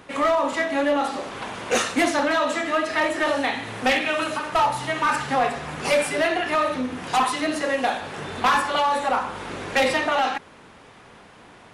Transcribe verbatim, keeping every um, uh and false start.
शेकडो औषध ठेवलेलं असतो. हे सगळे औषध ठेवायची काहीच गरज नाही. मेडिकलमध्ये फक्त ऑक्सिजन मास्क ठेवायचं, एक सिलेंडर ठेवायचं, ऑक्सिजन सिलेंडर, मास्क लावायचा, पेशंट आला